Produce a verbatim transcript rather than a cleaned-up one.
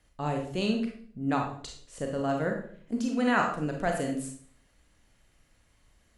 "I think not," said the lover, and he went out from the presence.